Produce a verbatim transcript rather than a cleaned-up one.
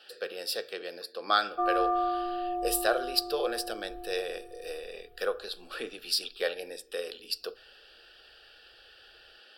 experiencia que vienes tomando, pero estar listo, honestamente, eh, creo que es muy difícil que alguien esté listo.